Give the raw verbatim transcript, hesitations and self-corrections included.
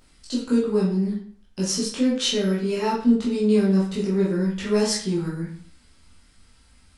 Of good women, a sister of Charity happened to be near enough to the river to rescue her.